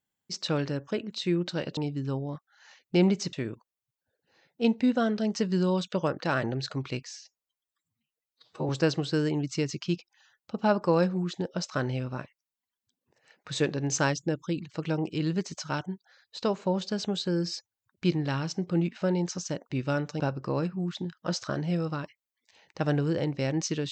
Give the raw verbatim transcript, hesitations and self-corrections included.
tolvte april tyve treogtyve i Hvidovre, nemlig til Tøve. En byvandring til Hvidovres berømte ejendomskompleks. Forstadsmuseet inviterer til kig på Papegøjehusene og Strandhavevej. På søndag den sekstende april fra klokken elleve til tretten står Forstadsmuseets Bitten Larsen på ny for en interessant byvandring på Papegøjehusene og Strandhavevej. Der var noget af en verdenssituation